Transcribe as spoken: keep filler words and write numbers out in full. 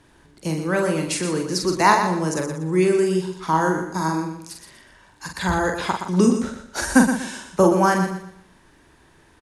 And really and truly, this was that one was a really hard, um, a card hard loop, but one